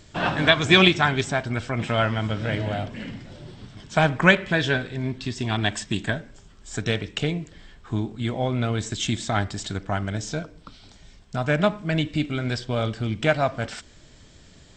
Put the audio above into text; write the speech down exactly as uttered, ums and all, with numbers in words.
And that was the only time we sat in the front row, I remember very well. So I have great pleasure in introducing our next speaker, Sir David King, who you all know is the Chief Scientist to the Prime Minister. Now, there are not many people in this world who'll get up at